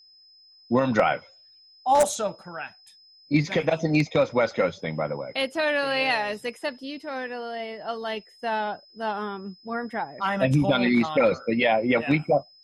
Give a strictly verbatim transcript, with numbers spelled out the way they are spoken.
Worm Drive. Also correct. East Co- that's an East Coast, West Coast thing, by the way. It totally it is. is, except you totally uh, like the the um Worm Drive. I'm a and he's on the East Coast, but yeah, yeah, yeah. we got